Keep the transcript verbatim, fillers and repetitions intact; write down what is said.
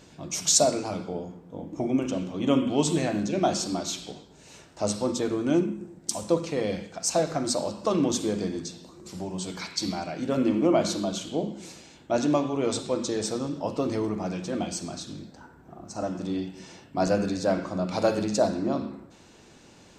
축사를 하고 또 복음을 전파하고 이런 무엇을 해야 하는지를 말씀하시고, 다섯 번째로는 어떻게 사역하면서 어떤 모습이어야 되는지, 두보롯을 갖지 마라 이런 내용을 말씀하시고, 마지막으로 여섯 번째에서는 어떤 대우를 받을지를 말씀하십니다. 사람들이 맞아들이지 않거나 받아들이지 않으면